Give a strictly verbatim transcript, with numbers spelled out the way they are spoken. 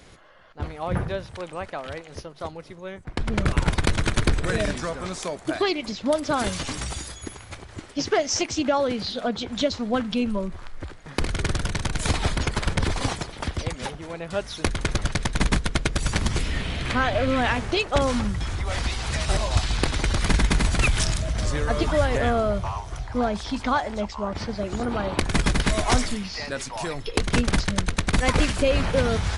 I mean, all he does is play Blackout, right? And some some multiplayer. Yeah. Ready yeah. to drop an assault pack. He played it just one time. He spent sixty dollars uh, j just for one game mode. Hey man, he went in Hudson. I, I think um. I think like uh, like he got an Xbox because like one of my uh, aunties That's a kill. gave it to him. And I think Dave uh,